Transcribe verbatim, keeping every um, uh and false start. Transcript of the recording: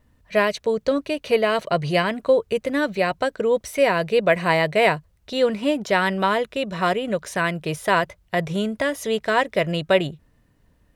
राजपूतों के खिलाफ अभियान को इतना व्यापक रूप से आगे बढ़ाया गया कि उन्हें जान माल के भारी नुकसान के साथ अधीनता स्वीकार करनी पड़ी।